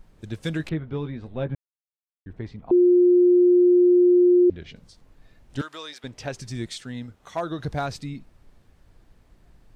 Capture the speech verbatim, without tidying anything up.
The Defender capability is legendary. You're facing conditions. Durability has been tested to the extreme. Cargo capacity